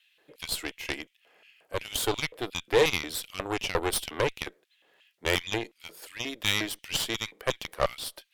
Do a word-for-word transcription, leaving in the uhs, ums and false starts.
this retreat, and who selected the days on which I was to make it, namely the three days preceding Pentecost,